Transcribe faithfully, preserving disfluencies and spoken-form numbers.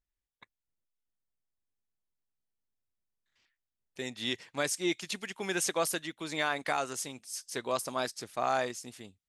Entendi. Mas que, que tipo de comida você gosta de cozinhar em casa, assim? Que você gosta mais que você faz, enfim.